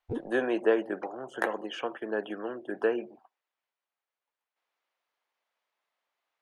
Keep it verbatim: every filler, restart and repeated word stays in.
Deux médailles de bronze lors des championnats du monde de Daegu.